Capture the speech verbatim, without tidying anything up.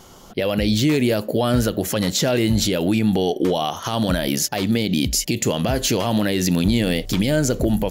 ya wa Nigeria kuanza kufanya challenge ya wimbo wa Harmonize I Made It, kitu ambacho Harmonize mwenyewe kimeanza kumpa